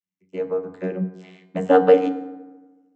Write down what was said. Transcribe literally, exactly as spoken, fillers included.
diye bakıyorum. Mesela Bali